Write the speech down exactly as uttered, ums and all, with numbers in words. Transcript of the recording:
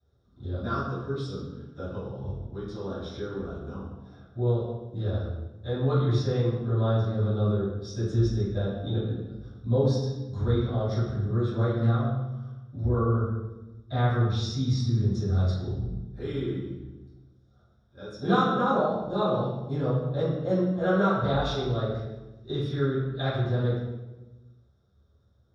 Yeah. not the person that, "Oh, wait till I share what I know." Well, yeah. And what you're saying reminds me of another statistic that, you know, most great entrepreneurs right now were average C students in high school. Hey, that's big. Not not all, not all, you know. And and and I'm not bashing like if you're academic